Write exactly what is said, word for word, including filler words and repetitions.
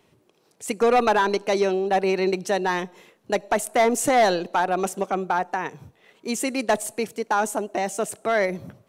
Siguro marami kayong naririnig dyan na nagpa-stem cell para mas mukhang bata. Easily, that's fifty thousand pesos per